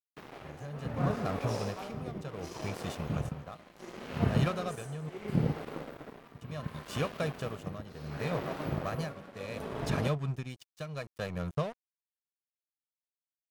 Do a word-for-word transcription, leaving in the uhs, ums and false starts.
네, 사연자님은 남편분의 피부염자로 돼 있으신 것 같습니다. 아, 이러다가 몇 년 후면 지역가입자로 전환이 되는데요. 만약 이때 자녀분들이 직장가입자이면서